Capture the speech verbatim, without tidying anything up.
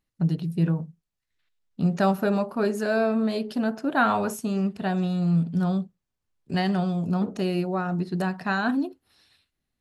quando ele virou. Então foi uma coisa meio que natural, assim, para mim não, né, não, não ter o hábito da carne.